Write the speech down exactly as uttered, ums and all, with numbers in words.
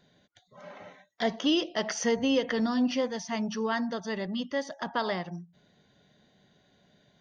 Aquí accedí a canonge de Sant Joan dels Eremites a Palerm.